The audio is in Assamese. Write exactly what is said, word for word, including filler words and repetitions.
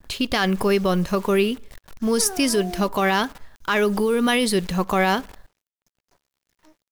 মুঠি টানকৈ বন্ধ কৰি মুষ্টি যুদ্ধ কৰা আৰু গোৰ মাৰি যুদ্ধ কৰা